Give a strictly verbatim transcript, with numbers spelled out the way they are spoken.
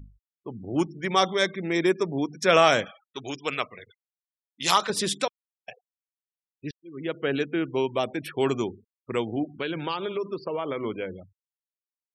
तो भूत दिमाग में है कि मेरे तो भूत चढ़ा है तो भूत बनना पड़ेगा, यहाँ का सिस्टम है। इसलिए भैया पहले तो बातें छोड़ दो, प्रभु पहले मान लो तो सवाल हल हो जाएगा।